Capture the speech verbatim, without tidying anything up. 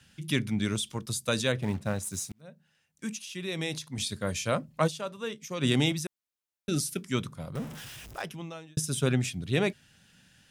İlk girdim Eurosport'a stajyerken internet sitesinde. Üç kişiyle yemeğe çıkmıştık aşağı. Aşağıda da şöyle yemeği bize ısıtıp yiyorduk abi. Belki bundan önce size söylemişimdir. Yemek